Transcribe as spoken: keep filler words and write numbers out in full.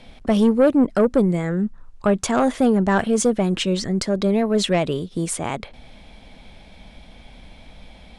But he wouldn't open them or tell a thing about his adventures until dinner was ready, he said.